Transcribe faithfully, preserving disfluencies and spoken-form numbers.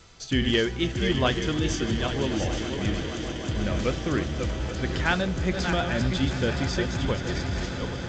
Studio, if you like to listen to a lot of music. Number three, the Canon PIXMA M G thirty-six twenty.